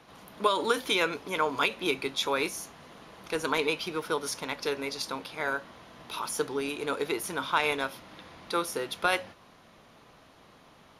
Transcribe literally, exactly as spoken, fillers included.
Well, lithium, you know, might be a good choice because it might make people feel disconnected and they just don't care, possibly, you know, if it's in a high enough dosage. But